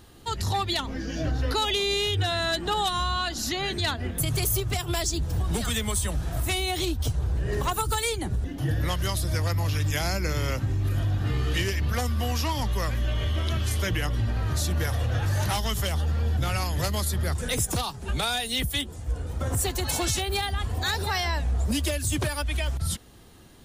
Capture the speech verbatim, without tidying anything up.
Oh, trop bien. Colline, euh, Noah, génial. C'était super magique. Beaucoup d'émotions. Féerique. Bravo Colline. L'ambiance était vraiment géniale. Euh, et plein de bons gens, quoi. C'était bien. Super. À refaire. Non, non, vraiment super. Extra. Magnifique. C'était trop génial. Incroyable. Nickel, super, impeccable.